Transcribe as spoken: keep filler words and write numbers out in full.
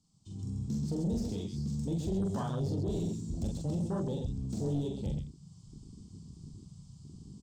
So in this case, make sure your file is a WAV at twenty-four bit forty-eight K.